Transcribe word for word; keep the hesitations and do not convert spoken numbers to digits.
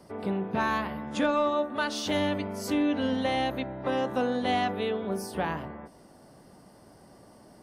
Pie. Drove my Chevy to the levee, but the levee was dry.